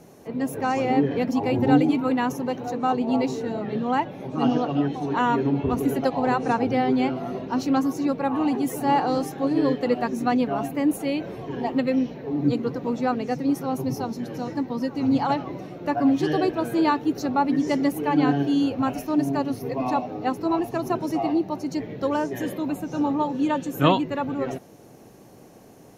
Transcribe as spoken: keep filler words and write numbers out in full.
Dneska je, jak říkají teda lidi, dvojnásobek třeba lidí než minule, minule a vlastně se to koná pravidelně a všimla jsem si, že opravdu lidi se spojují, tedy takzvaně vlastenci, ne, nevím, někdo to používá v negativním slova smyslu, a myslím, že celkem pozitivní, ale tak může to být vlastně nějaký třeba, vidíte dneska nějaký, máte z toho dneska dost, jako třeba, já z toho mám dneska docela pozitivní pocit, že touhle cestou by se to mohlo ubírat, že se no. lidi teda budou